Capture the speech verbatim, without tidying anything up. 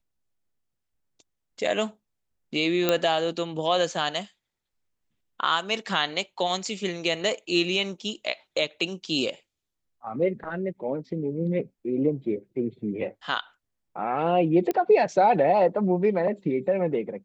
चलो, ये भी बता दो तुम, बहुत आसान है। आमिर खान ने कौन सी फिल्म के अंदर एलियन की ए- एक्टिंग की है? आमिर खान ने कौन सी मूवी में एलियन की एक्टिंग की है? हाँ। हाँ, ये तो काफी आसान है, तो मूवी मैंने थिएटर में देख रखी